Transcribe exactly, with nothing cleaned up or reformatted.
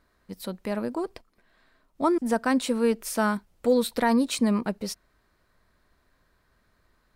девятьсот первый год, он заканчивается полустраничным описанием